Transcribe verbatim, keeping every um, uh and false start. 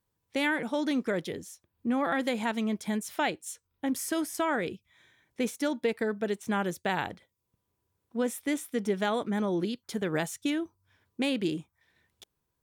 They aren't holding grudges, nor are they having intense fights. I'm so sorry. They still bicker, but it's not as bad. Was this the developmental leap to the rescue? Maybe.